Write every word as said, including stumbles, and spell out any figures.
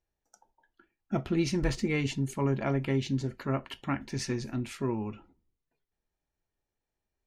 A police investigation followed allegations of corrupt practices and fraud.